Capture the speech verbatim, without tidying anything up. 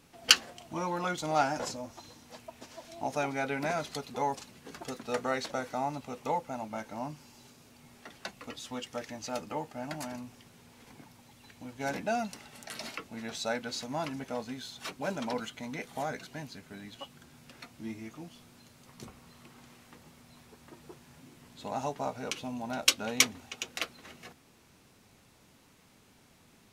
Well, we're losing light, so all thing we gotta do now is put the door, put the brace back on, and put the door panel back on. Put the switch back inside the door panel, and we've got it done. We just saved us some money because these window motors can get quite expensive for these vehicles. So I hope I've helped someone out today.